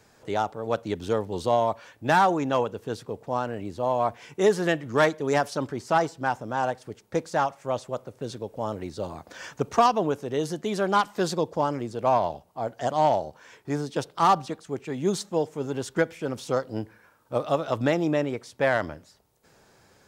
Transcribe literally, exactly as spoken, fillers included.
the opera, what the observables are. Now we know what the physical quantities are. Isn't it great that we have some precise mathematics which picks out for us what the physical quantities are? The problem with it is that these are not physical quantities at all. Are, at all. These are just objects which are useful for the description of certain, of, of many, many experiments.